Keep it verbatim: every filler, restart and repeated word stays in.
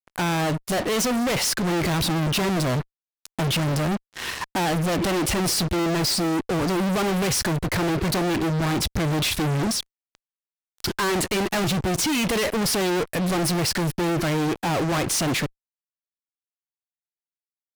uh, that there's a risk when you go out on an agenda, agenda uh, that then it tends to be mostly, or that you run a risk of becoming predominantly white privileged females. And in L G B T, that it also runs a risk of being very uh, white-centric.